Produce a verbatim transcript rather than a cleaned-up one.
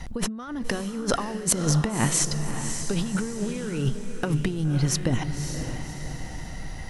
With Monica, he was always at his best, but he grew weary of being at his best.